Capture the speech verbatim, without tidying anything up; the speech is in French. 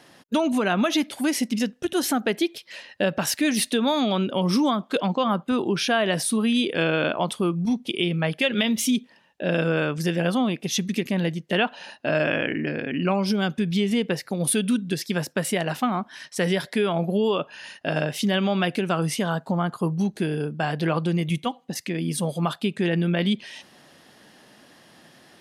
Donc voilà, moi j'ai trouvé cet épisode plutôt sympathique euh, parce que justement on, on joue un, encore un peu au chat et la souris euh, entre Book et Michael, même si euh, vous avez raison, et je ne sais plus, quelqu'un l'a dit tout à l'heure, euh, le, l'enjeu est un peu biaisé parce qu'on se doute de ce qui va se passer à la fin, hein. C'est-à-dire qu'en gros, euh, finalement Michael va réussir à convaincre Book euh, bah, de leur donner du temps parce qu'ils ont remarqué que l'anomalie